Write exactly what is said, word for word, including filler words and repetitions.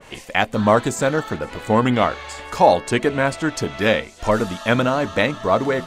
at the Marcus Center for the Performing Arts. Call Ticketmaster today, part of the M and I Bank Broadway